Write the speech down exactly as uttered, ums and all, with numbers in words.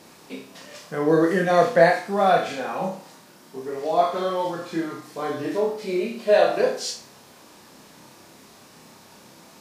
And we're in our back garage now. We're going to walk on over to my little teeny cabinets.